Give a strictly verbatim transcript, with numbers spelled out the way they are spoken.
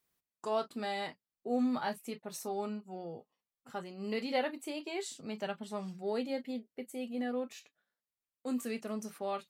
geht man um als die Person, die quasi nicht in dieser Beziehung ist, mit der Person, die in diese Beziehung reinrutscht und so weiter und so fort.